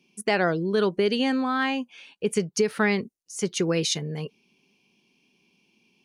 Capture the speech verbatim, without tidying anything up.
that are little bitty and lie, it's a different situation. They